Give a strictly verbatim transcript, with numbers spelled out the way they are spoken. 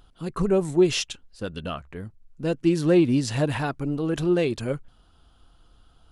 "I could have wished," said the doctor, "that these ladies had happened a little later."